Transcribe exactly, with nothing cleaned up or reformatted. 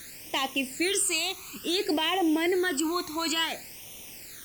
ताकि फिर से एक बार मन मजबूत हो जाए।